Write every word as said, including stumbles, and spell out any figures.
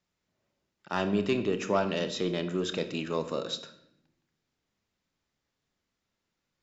I'm meeting Dejuan at Saint Andrew's Cathedral first.